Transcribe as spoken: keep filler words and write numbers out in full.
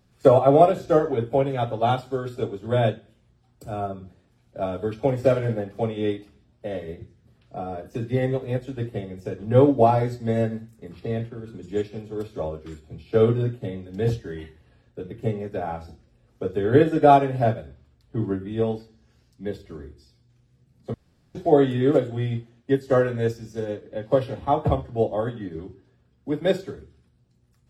So I want to start with pointing out the last verse that was read, um, uh, verse twenty-seven and then twenty-eight a. Uh, it says, Daniel answered the king and said, no wise men, enchanters, magicians, or astrologers can show to the king the mystery that the king has asked, but there is a God in heaven who reveals mysteries. So for you, as we get started in this, is a, a question of how comfortable are you with mystery?